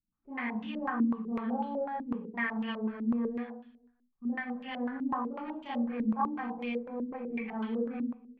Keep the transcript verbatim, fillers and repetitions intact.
การที่เรามี follower ติดตามเรามาเยอะบางครั้งเราก็ไม่จำเป็นต้องเอา Facebook ไปเป็นอาวุธใน